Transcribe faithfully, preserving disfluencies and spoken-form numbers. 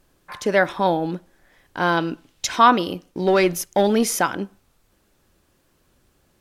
to their home, um, Tommy, Lloyd's only son,